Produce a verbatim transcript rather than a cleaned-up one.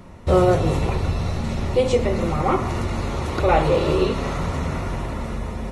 Uh, nu-ți plac. Deci e pentru mama, Claria ei.